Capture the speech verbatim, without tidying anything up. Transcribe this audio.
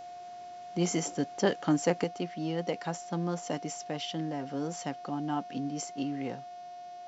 This is the third consecutive year that customer satisfaction levels have gone up in this area